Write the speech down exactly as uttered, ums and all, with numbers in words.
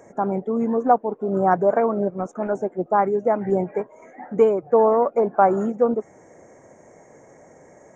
También tuvimos la oportunidad de reunirnos con los secretarios de Ambiente de todo el país, donde